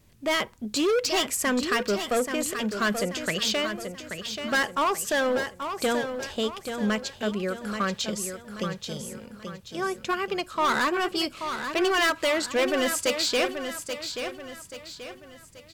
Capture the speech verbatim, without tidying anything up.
that do take that some do type take of focus and concentration, concentration, but also, but also don't take don't much take of your conscious of your thinking. thinking. You like driving a car. I don't know if you, if anyone out there has driven a stick shift.